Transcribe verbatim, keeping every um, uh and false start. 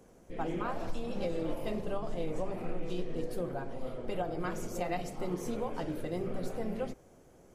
Palmar y el centro eh, Gómez Urruti de Churra, pero además se hará extensivo a diferentes centros.